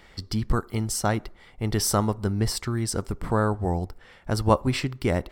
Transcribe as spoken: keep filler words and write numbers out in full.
deeper insight into some of the mysteries of the prayer world as what we should get